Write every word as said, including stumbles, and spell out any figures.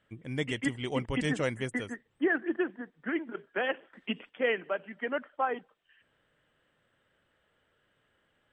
negatively it, it, on potential it is, investors. It is, yes, it is doing the best it can, but you cannot fight